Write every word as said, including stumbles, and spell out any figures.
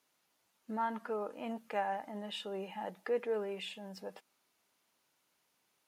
Manco Inca initially had good relations with